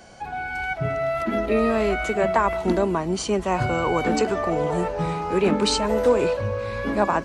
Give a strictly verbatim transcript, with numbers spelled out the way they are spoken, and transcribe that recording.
因为这个大棚的门现在和我的这个拱门有点不相对，要把